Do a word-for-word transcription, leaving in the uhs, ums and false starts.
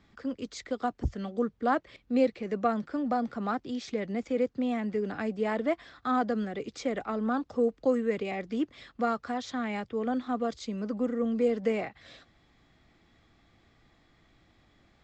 Kın içki kapısını gulplap, merkezi bankın bankomat işlerine seyretmeyendigini aýdýar we adamlary içeri alman goýup goýberýär diýip waka şaýat bolan habarçymyz gurrun berdi.